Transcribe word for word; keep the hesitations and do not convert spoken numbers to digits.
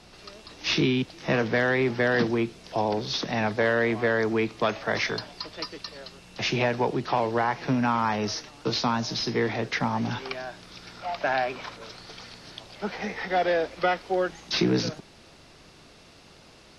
She had a very, very weak pulse and a very, very weak blood pressure. She had what we call raccoon eyes, those signs of severe head trauma. Bag. Okay, I got a backboard. She was